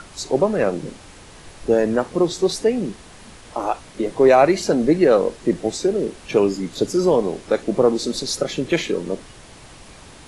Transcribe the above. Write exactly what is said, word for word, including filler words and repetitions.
s Aubameyangem. To je naprosto stejný. A jako já, když jsem viděl ty posily Chelsea před sezónou, tak opravdu jsem se strašně těšil na